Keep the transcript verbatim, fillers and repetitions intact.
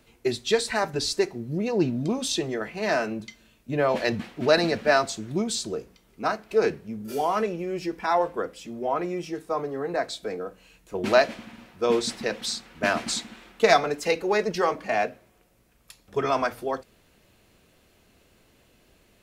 is just have the stick really loose in your hand, you know, and letting it bounce loosely. Not good. You want to use your power grips. You want to use your thumb and your index finger to let those tips bounce. Okay, I'm going to take away the drum pad, put it on my floor.